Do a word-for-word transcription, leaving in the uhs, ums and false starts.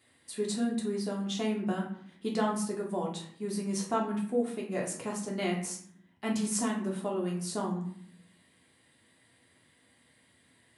To return to his own chamber, he danced a gavotte, using his thumb and forefinger as castanets, and he sang the following song.